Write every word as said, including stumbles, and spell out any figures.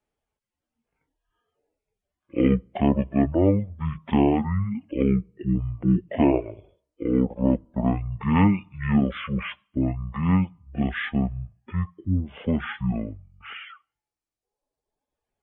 El cardenal vicari el convocà, el reprengué i el suspengué de sentir confessions.